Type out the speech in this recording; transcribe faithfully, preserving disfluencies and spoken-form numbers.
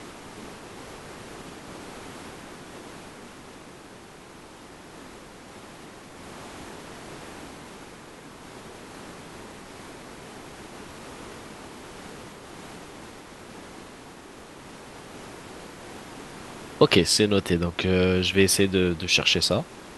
Ok, c'est noté. Donc, euh, je vais essayer de, de chercher ça.